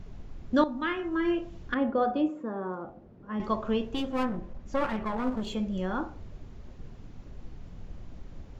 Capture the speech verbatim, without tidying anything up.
No, my my I got this uh I got creative one. So I got one question here.